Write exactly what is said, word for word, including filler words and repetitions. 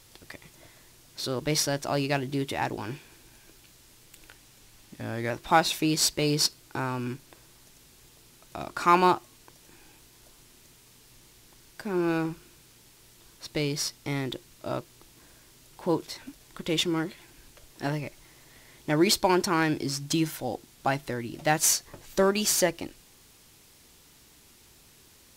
Okay. So basically that's all you gotta do to add one. Uh, you got apostrophe, space, um, uh, comma, comma, space, and a quote, quotation mark. Okay. Now respawn time is default by thirty. That's thirty seconds.